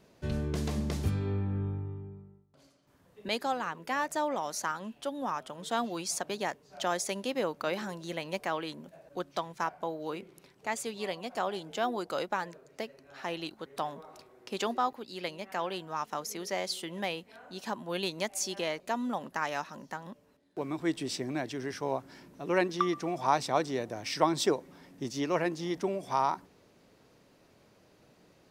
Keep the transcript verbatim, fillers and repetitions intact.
美國南加州羅省中華總商會十一日在聖基表舉行二零一九年活動發佈會，介紹二零一九年將會舉辦的系列活動，其中包括二零一九年華埠小姐選美以及每年一次嘅金龍大遊行等。我們會舉行呢，就是說洛杉磯中華小姐的時裝秀，以及洛杉磯中華